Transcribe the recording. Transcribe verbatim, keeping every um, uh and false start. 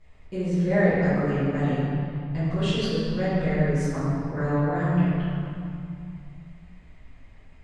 It is very ugly and muddy, and bushes with red berries on grow around it.